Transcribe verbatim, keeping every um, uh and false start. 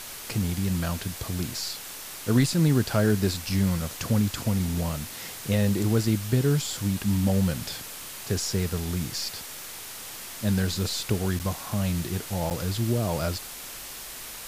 Canadian Mounted Police. I recently retired this June of twenty twenty-one, and it was a bittersweet moment, to say the least. And there's a story behind it all as well, as